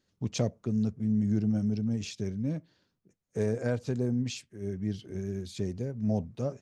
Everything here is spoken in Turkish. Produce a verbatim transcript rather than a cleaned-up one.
bu çapkınlık, bilmem yürüme mürüme işlerini e, ertelenmiş e, bir e, şeyde, modda